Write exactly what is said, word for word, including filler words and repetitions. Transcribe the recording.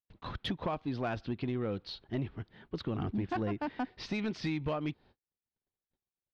two coffees last week, and he wrote, and he, what's going on with me? It's late. Stephen C. bought me